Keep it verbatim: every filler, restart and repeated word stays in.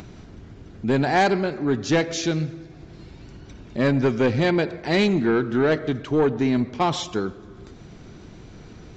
then adamant rejection and the vehement anger directed toward the impostor